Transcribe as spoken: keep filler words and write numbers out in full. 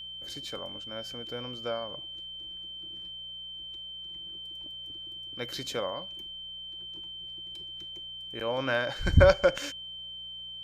Křičela, možná se mi to jenom zdálo. Nekřičela? Jo, ne.